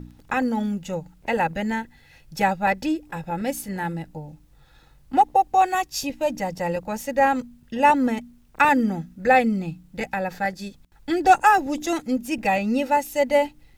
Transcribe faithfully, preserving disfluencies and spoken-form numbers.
anɔ ŋu dzɔ elabena dzaʋaɖi aʋa mesina ame o. Mɔkpɔkpɔ na tsi ƒe dzadza le kɔsiɖa la me anɔ blaene ɖe alafa dzi. Ŋdɔ aʋu tso ŋdi ga enyi va se ɖe